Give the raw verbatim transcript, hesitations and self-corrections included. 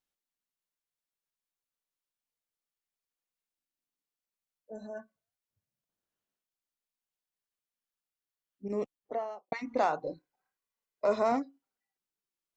Aham. No, pra, pra entrada. Aham.